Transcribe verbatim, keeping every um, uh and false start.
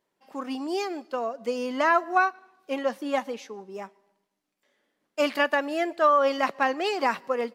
escurrimiento del agua en los días de lluvia. El tratamiento en las palmeras por el